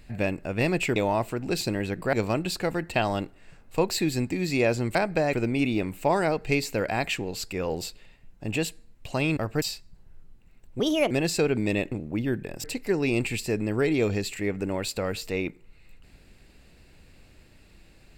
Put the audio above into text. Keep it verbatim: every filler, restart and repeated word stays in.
advent of amateur radio offered listeners a grab of undiscovered talent, folks whose enthusiasm grab bag for the medium far outpaced their actual skills, and just plain are We here at Minnesota Minute weirdness, particularly interested in the radio history of the North Star State.